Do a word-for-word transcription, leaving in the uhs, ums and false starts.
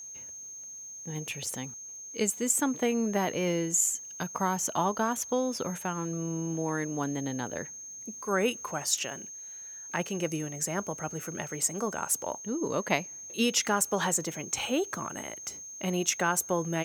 Interesting. Is this something that is across all Gospels or found more in one than another? Great question. I can give you an example probably from every single Gospel. Ooh, okay. Each Gospel has a different take on it, and each Gospel